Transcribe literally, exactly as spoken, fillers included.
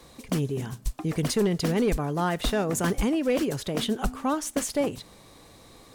Media. You can tune into any of our live shows on any radio station across the state.